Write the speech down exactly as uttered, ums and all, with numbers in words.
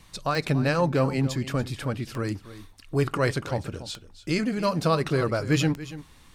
I can now go into twenty twenty-three with greater confidence. Even if you're not entirely clear about vision,